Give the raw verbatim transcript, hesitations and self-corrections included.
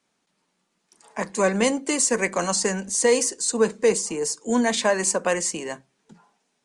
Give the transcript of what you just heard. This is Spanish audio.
Actualmente se reconocen seis subespecies, una ya desaparecida.